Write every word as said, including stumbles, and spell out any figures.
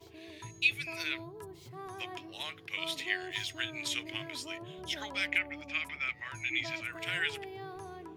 Even the the blog post here is written so pompously. Scroll back up to the top of that, Martin, and he says, I retire as a